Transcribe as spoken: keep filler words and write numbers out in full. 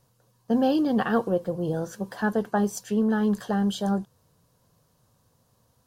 The main and outrigger wheels were covered by streamlined clamshell.